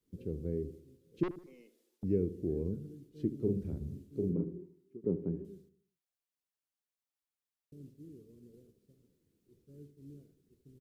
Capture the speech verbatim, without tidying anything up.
trở về trước khi giờ của sự công thản, công bằng. Chúng ta phải